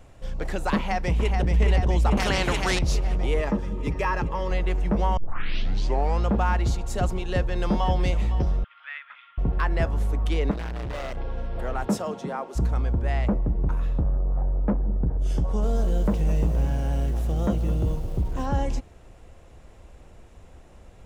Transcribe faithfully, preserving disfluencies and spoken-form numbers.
Because I haven't hit the pinnacles I plan to reach. Yeah, you gotta own it if you want. So on the body, she tells me live in the moment. I never forget none of that. Girl, I told you I was coming back. ah. Would've came back for you. I